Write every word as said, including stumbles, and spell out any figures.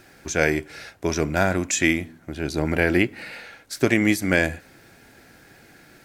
už aj v Božom náručí, že zomreli, s ktorými sme